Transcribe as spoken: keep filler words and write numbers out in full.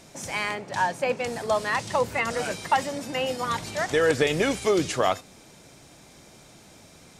And uh, Sabin Lomat, co-founders of Cousins Maine Lobster. There is a new food truck